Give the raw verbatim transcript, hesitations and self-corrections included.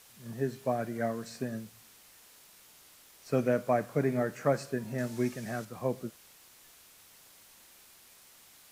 in his body our sin, so that by putting our trust in him, we can have the hope of